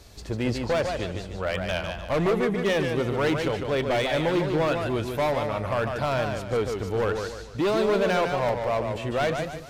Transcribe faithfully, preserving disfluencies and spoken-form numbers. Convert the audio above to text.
to these questions right now. Our movie begins with Rachel, played by Emily Blunt, who has fallen on hard times post-divorce. Dealing with an alcohol problem, she writes,